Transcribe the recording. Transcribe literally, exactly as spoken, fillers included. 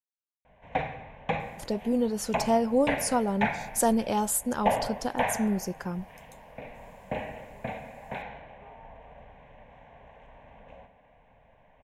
Auf der Bühne des Hotel Hohenzollern seine ersten Auftritte als Musiker.